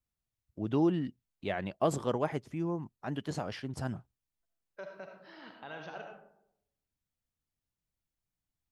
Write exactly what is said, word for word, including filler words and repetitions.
ودول يعني اصغر واحد فيهم عنده تسعة وعشرين سنة. انا مش عارف.